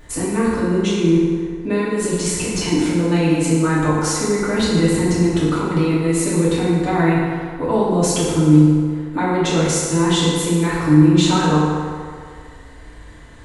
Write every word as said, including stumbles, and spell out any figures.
Saint Malcolm the Jew, murmurs of discontent from the ladies in my box who regretted their sentimental comedy and their silver-toned Barry were all lost upon me. I rejoiced that I should see Macklin in Shiloh.